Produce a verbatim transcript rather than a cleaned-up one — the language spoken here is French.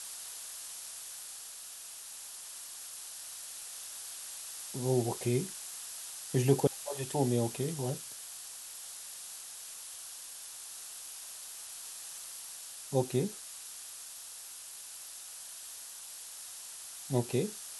Oh, ok. Je le connais pas du tout, mais ok, ouais. Ok, ok.